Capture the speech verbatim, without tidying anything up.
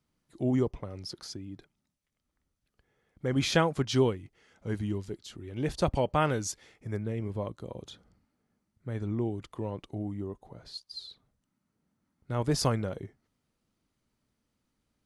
all your plans succeed. May we shout for joy over your victory and lift up our banners in the name of our God. May the Lord grant all your requests. Now this I know,